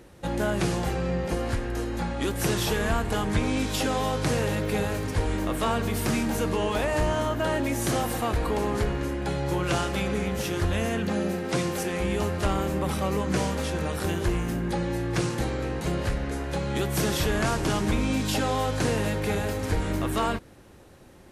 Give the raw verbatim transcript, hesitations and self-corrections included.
יוצא שאת תמיד שותקת, אבל בפנים זה בוער ונשרף הכל. כל המילים שנעלמו, תמצאי אותן בחלומות של אחרים. יוצא שאת תמיד שותקת, אבל